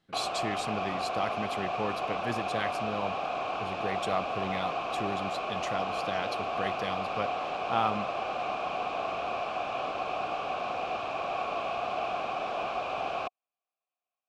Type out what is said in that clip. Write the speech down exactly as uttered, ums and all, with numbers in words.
to some of these documentary reports, but Visit Jacksonville does a great job putting out tourism and travel stats with breakdowns. But um,